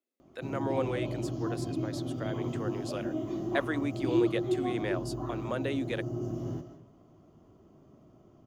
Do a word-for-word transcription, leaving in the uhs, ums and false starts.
The number one way you can support us is by subscribing to our newsletter. Every week you only get two emails. On Monday you get a